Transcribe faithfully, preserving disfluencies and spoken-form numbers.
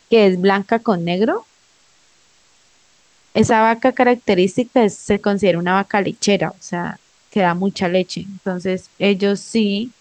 que es blanca con negro. Esa vaca característica es- se considera una vaca lechera, o sea, que da mucha leche. Entonces, ellos sí.